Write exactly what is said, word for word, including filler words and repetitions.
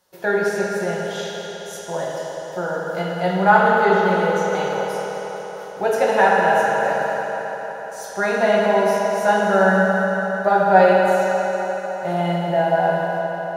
thirty-six inch split for, and, and what I'm envisioning is ankles. What's going to happen as a effect? Sprained ankles, sunburn, bug bites, and uh,